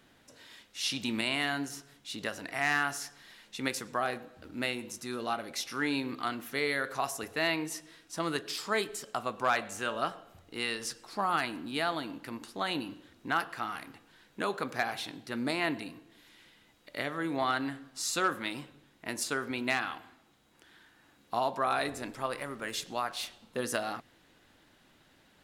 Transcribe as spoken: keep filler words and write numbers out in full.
She demands, she doesn't ask. She makes her bridesmaids do a lot of extreme, unfair, costly things. Some of the traits of a bridezilla is crying, yelling, complaining, not kind, no compassion, demanding. Everyone serve me and serve me now. All brides and probably everybody should watch. There's a